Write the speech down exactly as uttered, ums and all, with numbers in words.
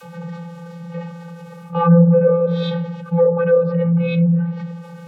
Poor widows, poor widows indeed.